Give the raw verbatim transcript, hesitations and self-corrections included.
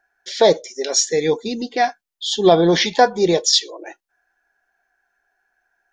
Effetti della stereochimica sulla velocità di reazione.